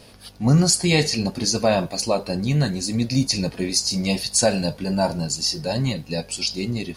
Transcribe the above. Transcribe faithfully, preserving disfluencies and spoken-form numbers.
Мы настоятельно призываем посла Танина незамедлительно провести неофициальное пленарное заседание для обсуждения реформы.